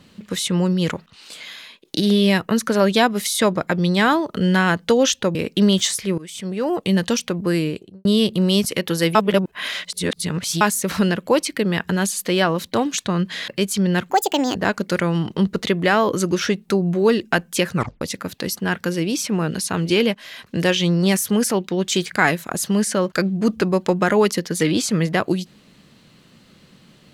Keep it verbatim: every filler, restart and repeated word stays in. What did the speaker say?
по всему миру. И он сказал, я бы все бы обменял на то, чтобы иметь счастливую семью и на то, чтобы не иметь эту зависимость с его наркотиками. Она состояла в том, что он этими наркотиками, да, которые он употреблял, заглушить ту боль от тех наркотиков. То есть наркозависимую, на самом деле, даже не смысл получить кайф, а смысл как будто бы побороть эту зависимость, да, уйти